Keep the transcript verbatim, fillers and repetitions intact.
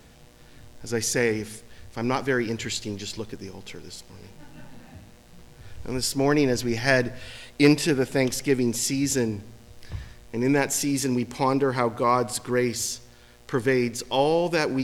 As I say, if, if I'm not very interesting, just look at the altar this morning. And this morning, as we head into the Thanksgiving season, and in that season we ponder how God's grace pervades all that we